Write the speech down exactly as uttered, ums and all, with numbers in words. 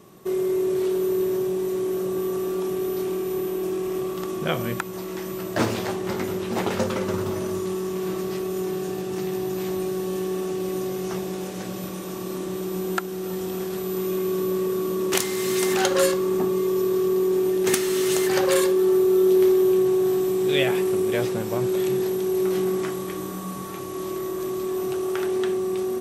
Dawaj. Эх, там грязная банка.